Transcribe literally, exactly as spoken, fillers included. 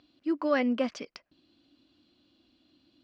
You go and get it.